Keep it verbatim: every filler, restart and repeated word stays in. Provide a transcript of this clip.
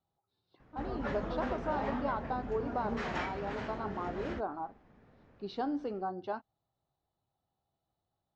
आणि लक्षात असं आलं की आता गोळीबार झाला, या लोकांना मारलं जाणार. किशन सिंगांच्या